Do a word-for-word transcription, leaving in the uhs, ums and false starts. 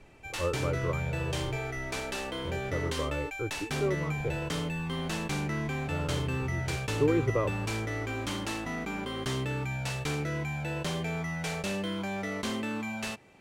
Art by Brian Lee. And cover by Urquizo Montana. Um, these are stories about